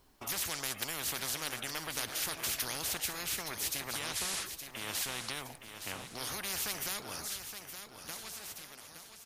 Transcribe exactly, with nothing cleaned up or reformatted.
This one made the news, so it doesn't matter. Do you remember that Chuck Stroll situation with Stephen Hawking? Yes, yes, I do. Yeah. Well, who do you think that was?